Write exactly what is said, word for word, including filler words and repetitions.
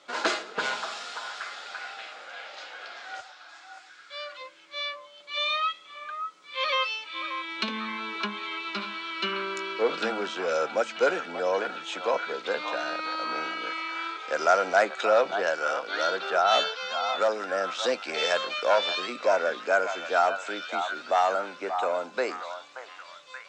Everything was uh, much better in New Orleans than Chicago at that time. I mean, you had a lot of nightclubs, you had a lot of jobs. Brother Namsinki had an office, he got, a, got us a job, three pieces, violin, guitar, and bass.